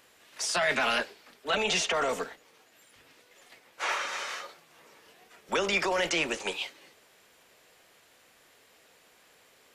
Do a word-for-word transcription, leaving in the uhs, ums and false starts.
Sorry about it. Let me just start over. Will you go on a date with me?